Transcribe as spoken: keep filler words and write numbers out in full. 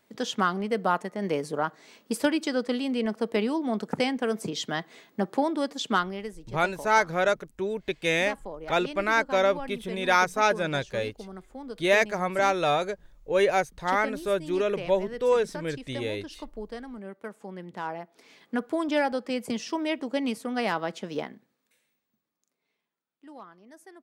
të shmangni debatet e ndezura. Historitë që do të lindi në këtë periudhë mund të kthehen të rëndësishme. Në punë duhet të shmangni rreziqet. भनसा घरक टूट के कल्पना करब किछु निराशाजनक अछि, किएक हमरा लग ओहि स्थान सँ जुड़ल बहुतो स्मृति अछि. Shkëpute në mënyrë përfundimtare. Në punë gjëra do të ecin shumë mirë duke nisur nga java që vjen. Luani, nëse në